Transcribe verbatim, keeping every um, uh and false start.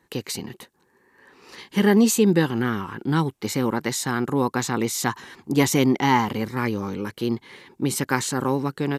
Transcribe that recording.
keksinyt. Herra Nissim Bernard nautti seuratessaan ruokasalissa ja sen äärirajoillakin, missä kassarouvakönöt